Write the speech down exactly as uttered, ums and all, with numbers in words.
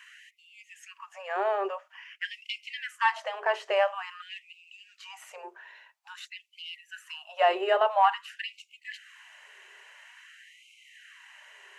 Isso, assim, cozinhando. Aqui na minha cidade tem um castelo enorme, lindíssimo, dos templírios, assim, e aí ela mora de frente pro castelo.